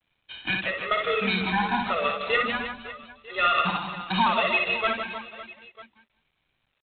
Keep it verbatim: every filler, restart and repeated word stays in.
että näkyy sellaisia ja haaveilin